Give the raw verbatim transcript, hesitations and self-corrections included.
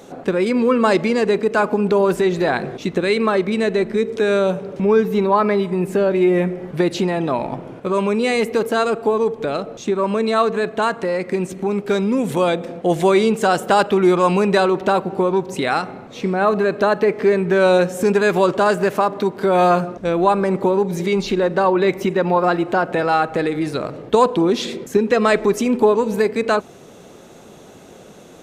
Trăim mult mai bine decât acum douăzeci de ani și trăim mai bine decât uh, mulți din oamenii din țări vecine nouă. România este o țară coruptă și românii au dreptate când spun că nu văd o voință a statului român de a lupta cu corupția și mai au dreptate când uh, sunt revoltați de faptul că uh, oameni corupți vin și le dau lecții de moralitate la televizor. Totuși, suntem mai puțin corupți decât acum.